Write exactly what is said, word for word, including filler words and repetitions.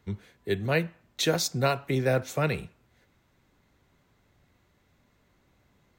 it might just not be that funny.